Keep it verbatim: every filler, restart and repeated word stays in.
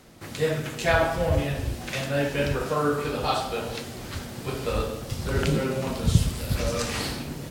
in California, and they've been referred to the hospital with the, they're, they're the ones that's uh,